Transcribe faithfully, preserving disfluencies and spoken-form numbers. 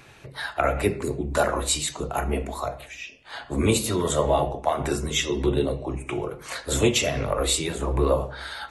Ракетний удар російської армії по Харківщині. В місті Лозова окупанти знищили будинок культури. Звичайно, Росія зробила